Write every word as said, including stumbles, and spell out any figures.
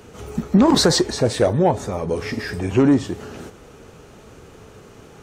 Non, ça c'est à moi, ça. Bon, je, je suis désolé.